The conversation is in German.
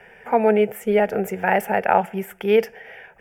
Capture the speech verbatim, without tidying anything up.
kommuniziert und sie weiß halt auch, wie es geht.